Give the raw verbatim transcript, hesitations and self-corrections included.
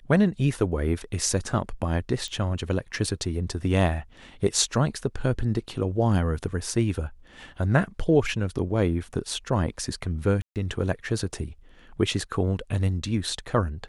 When an ether wave is set up by a discharge of electricity into the air, it strikes the perpendicular wire of the receiver, and that portion of the wave that strikes is converted into electricity, which is called an induced current.